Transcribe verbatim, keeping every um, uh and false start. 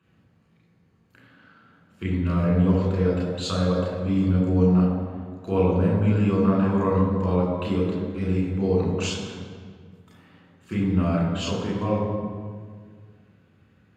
Finnairin johtajat saivat viime vuonna kolmen miljoonan euron palkkiot eli bonukset. Finnair sopi pal-